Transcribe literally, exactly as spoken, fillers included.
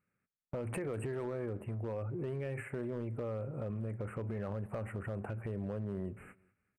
呃，这个其实我也有听过，应该是用一个呃那个手柄，然后你放手上，它可以模拟